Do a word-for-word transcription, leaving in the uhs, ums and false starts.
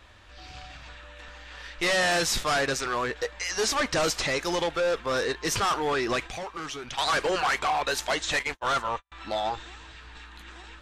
Yeah, this fight doesn't really... It, it, this fight does take a little bit, but it, it's not really, like, partners in time. Oh my god, this fight's taking forever long.